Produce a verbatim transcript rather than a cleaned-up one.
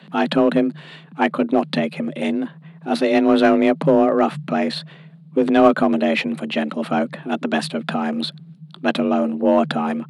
I told him I could not take him in, as the inn was only a poor, rough place, with no accommodation for gentlefolk at the best of times, let alone wartime.